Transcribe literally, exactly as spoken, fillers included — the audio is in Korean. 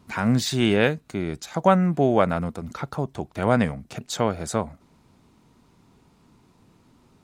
당시에 그 차관보와 나누던 카카오톡 대화 내용 캡처해서